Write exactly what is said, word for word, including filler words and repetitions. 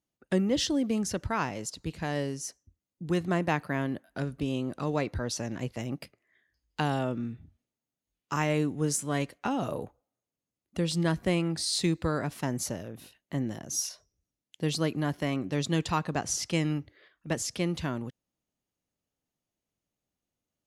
initially being surprised because with my background of being a white person, I think, um, I was like, oh, there's nothing super offensive in this. There's like nothing, there's no talk about skin, about skin tone.